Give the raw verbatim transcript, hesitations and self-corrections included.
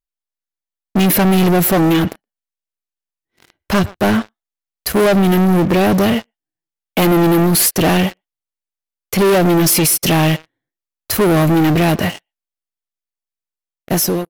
Min familj var fångad. Pappa, två av mina morbröder, en av mina mostrar, tre av mina systrar, två av mina bröder. Jag såg